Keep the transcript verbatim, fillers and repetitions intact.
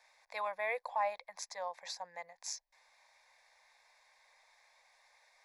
They were very quiet and still for some minutes.